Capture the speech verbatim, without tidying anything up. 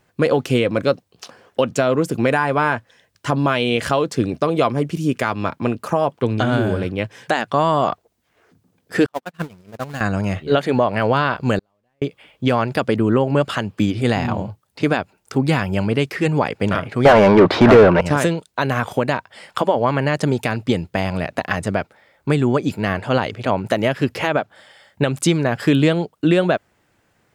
ไม่โอเคมันก็อดจะรู้สึกไม่ได้ว่าทำไมเขาถึงต้องยอมให้พิธีกรรมอ่ะมันครอบตรงนี้อยู่อะไรเงี้ยแต่ก็คือเขาก็ทำอย่างนี้มาตั้งนานแล้วไงเราถึงบอกไงว่าเหมือนเราได้ย้อนกลับไปดูโลกเมื่อพันปีที่แล้วที่แบบทุกอย่างยังไม่ได้เคลื่อนไหวไปไหนทุกอย่างยังอยู่ที่เดิมเลยซึ่งอนาคตอ่ะเขาบอกว่ามันน่าจะมีการเปลี่ยนแปลงแหละแต่อาจจะแบบไม่รู้ว่าอีกนานเท่าไหร่พี่ทอมแต่เนี้ยคือแค่แบบน้ำจิ้มนะคือเรื่องเรื่องแบบ